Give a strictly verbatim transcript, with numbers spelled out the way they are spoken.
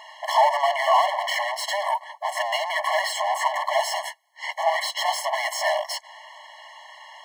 Call them on your auto insurance, too, with the Name Your Price tool from Progressive. It works just the way it sounds.